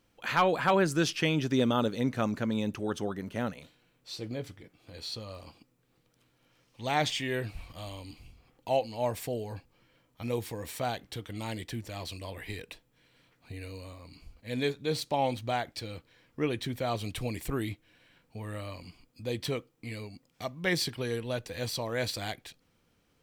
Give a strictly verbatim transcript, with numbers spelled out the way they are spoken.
How how has this changed the amount of income coming in towards Oregon County? Significant. It's uh, last year, um, Alton R four, I know for a fact, took a ninety-two thousand dollars hit. You know, um, and this, this spawns back to really two thousand twenty-three, where um, they took, you know, basically let the S R S Act